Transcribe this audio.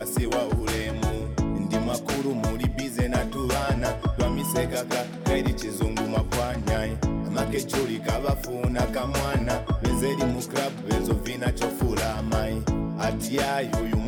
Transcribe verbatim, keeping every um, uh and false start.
Asiwa ulemu ndi makuru muri bize na tulana Lwamisekaga kairi chizungu mapwanyai Amake chuli kabafuna kamwana Benzeri mu club benzo vina chofula mai Ati ya yuyu